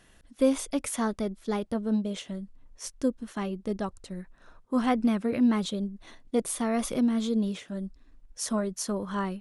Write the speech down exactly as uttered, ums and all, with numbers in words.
This exalted flight of ambition stupefied the doctor, who had never imagined that Sarah's imagination soared so high.